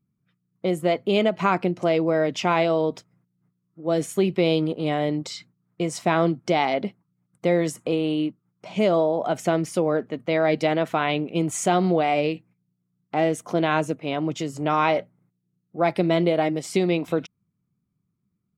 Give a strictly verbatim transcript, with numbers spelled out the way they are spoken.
is that in a pack and play where a child was sleeping and is found dead, there's a pill of some sort that they're identifying in some way as clonazepam, which is not recommended, I'm assuming, for